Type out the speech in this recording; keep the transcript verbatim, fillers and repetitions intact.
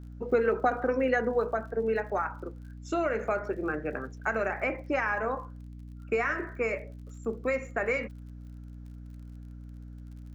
quello quattromiladuecento quattromilaquattro, solo le forze di maggioranza. Allora è chiaro che anche su questa legge